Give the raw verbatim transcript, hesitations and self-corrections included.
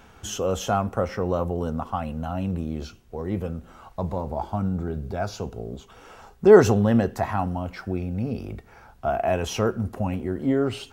A sound pressure level in the high nineties or even above one hundred decibels, there's a limit to how much we need. Uh, at a certain point, your ears